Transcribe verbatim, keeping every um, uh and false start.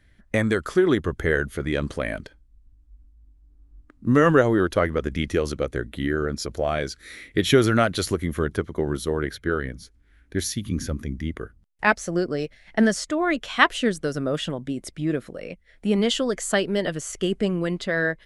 And they're clearly prepared for the unplanned. Remember how we were talking about the details about their gear and supplies? It shows they're not just looking for a typical resort experience. They're seeking something deeper. Absolutely. And the story captures those emotional beats beautifully. The initial excitement of escaping winter,